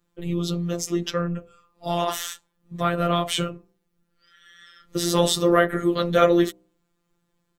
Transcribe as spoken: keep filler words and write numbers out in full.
and he was immensely turned off by that option. This is also the Riker who undoubtedly